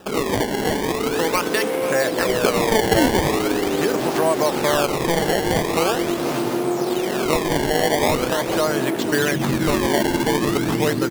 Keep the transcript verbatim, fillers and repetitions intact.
Commanding. Beautiful drive up there. Those experiences between the